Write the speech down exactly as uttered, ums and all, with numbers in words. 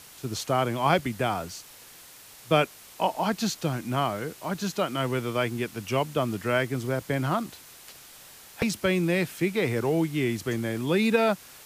to the starting. I hope he does. But I, I just don't know. I just don't know whether they can get the job done, the Dragons, without Ben Hunt. He's been their figurehead all year. He's been their leader.